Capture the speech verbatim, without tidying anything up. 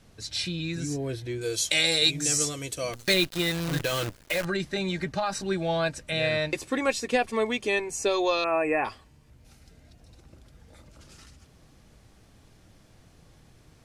It's cheese. You always do this. Eggs. You never let me talk. Bacon. I'm done. Everything you could possibly want, and yeah. It's pretty much the cap to my weekend, so, uh, yeah.